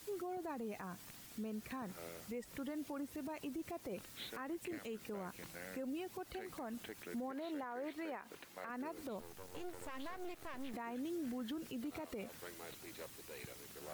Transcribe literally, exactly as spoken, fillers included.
ᱜᱚᱲᱚ ᱫᱟᱲᱮᱭᱟᱜᱼᱟ, ᱢᱮᱱᱠᱷᱟᱱ ᱨᱮᱥᱴᱩᱨᱮᱱᱴ ᱯᱚᱨᱤᱥᱮᱵᱟ ᱤᱫᱤ ᱠᱟᱛᱮ ᱟᱹᱲᱤᱥᱤᱧ ᱟᱹᱭᱠᱟᱹᱣᱟ᱾ ᱠᱟᱹᱢᱤᱭᱟᱹ ᱠᱚ ᱴᱷᱮᱱ ᱠᱷᱚᱱ ᱢᱚᱱᱮ ᱞᱟᱣᱮᱨ ᱨᱮᱭᱟᱜ ᱟᱱᱟᱴ ᱫᱚ ᱤᱧ ᱥᱟᱱᱟᱢ ᱞᱮᱠᱟᱱ ᱰᱟᱭᱱᱤᱝ ᱵᱩᱡᱩᱱ ᱤᱫᱤ ᱠᱟᱛᱮ